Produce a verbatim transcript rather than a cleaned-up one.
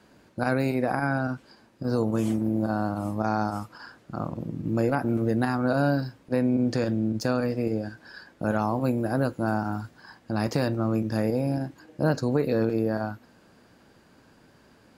Gary đã rủ mình và mấy bạn Việt Nam nữa lên thuyền chơi, thì ở đó mình đã được lái thuyền và mình thấy rất là thú vị, bởi vì